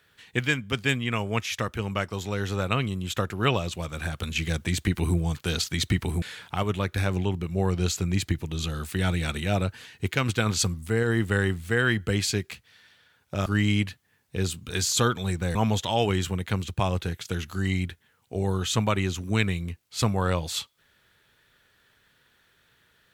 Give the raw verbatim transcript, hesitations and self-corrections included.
And then, but then, you know, once you start peeling back those layers of that onion, you start to realize why that happens. You got these people who want this, these people who I would like to have a little bit more of this than these people deserve, yada, yada, yada. It comes down to some very, very, very basic uh, greed is, is certainly there. Almost always when it comes to politics, there's greed or somebody is winning somewhere else.